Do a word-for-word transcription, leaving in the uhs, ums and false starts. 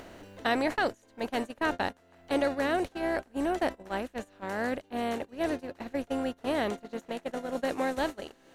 I'm your host, Mackenzie Kappa, and around here, we know that life is hard, and we gotta do everything we can to just make it a little bit more lovely.